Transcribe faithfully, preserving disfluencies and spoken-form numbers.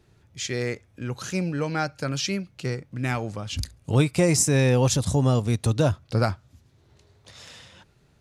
שלוקחים לא מעט אנשים כבני ערובה שם. רועי קייס, ראש התחום הערבי, תודה. תודה.